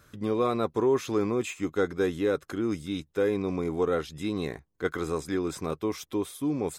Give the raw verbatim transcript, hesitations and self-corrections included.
Подняла она прошлой ночью, когда я открыл ей тайну моего рождения, как разозлилась на то, что Сумов